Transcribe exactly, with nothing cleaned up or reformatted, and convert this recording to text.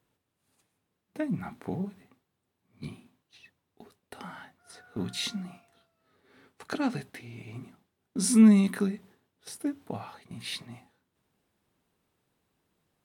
Та й на полі ніч у танцях гучних. Вкрали тиню, зникли в степах нічних.